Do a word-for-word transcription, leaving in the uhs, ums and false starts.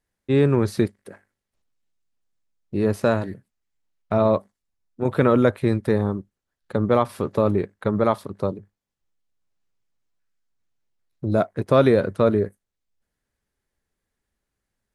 ميتين وستة. يا سهل. اه. ممكن اقول لك انت يا عم. كان بيلعب في ايطاليا، كان بيلعب في ايطاليا. لا، ايطاليا ايطاليا.